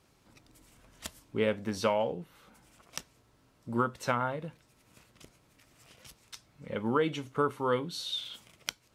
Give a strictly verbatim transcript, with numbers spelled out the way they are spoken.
We have Dissolve, Griptide, we have Rage of Purphoros,